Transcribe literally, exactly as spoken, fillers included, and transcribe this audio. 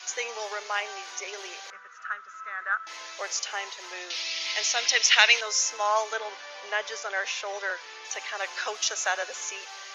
This thing will remind me daily if it's time to stand up or it's time to move. And sometimes having those small little nudges on our shoulder to kind of coach us out of the seat